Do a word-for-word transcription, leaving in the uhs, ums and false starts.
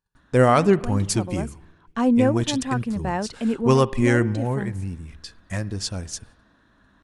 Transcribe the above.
There are other points of view I know in which its influence about, and it will, will appear no more immediate and decisive.